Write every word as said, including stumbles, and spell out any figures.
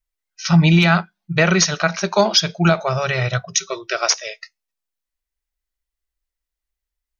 Familia berriz elkartzeko sekulako adorea erakutsiko dute gazteek.